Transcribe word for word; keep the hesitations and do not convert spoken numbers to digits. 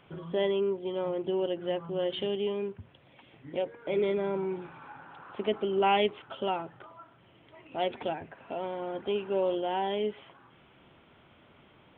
the settings, you know, and do it exactly what I showed you. Yep, and then um to get the live clock, live clock. Uh, I think you go live.